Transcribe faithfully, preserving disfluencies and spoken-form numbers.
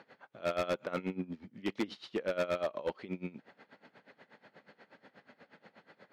äh, dann wirklich äh, auch in